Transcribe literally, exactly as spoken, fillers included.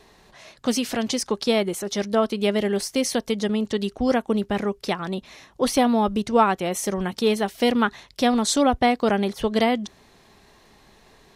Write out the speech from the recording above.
Così Francesco chiede ai sacerdoti di avere lo stesso atteggiamento di cura con i parrocchiani. O siamo abituati a essere una chiesa, afferma, che ha una sola pecora nel suo gregge?